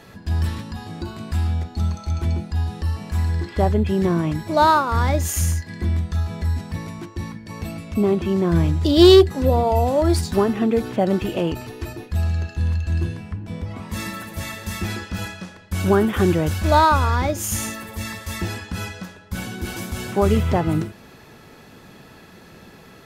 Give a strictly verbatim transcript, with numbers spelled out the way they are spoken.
seventy-nine plus ninety-nine equals one hundred seventy-eight. one hundred plus forty-seven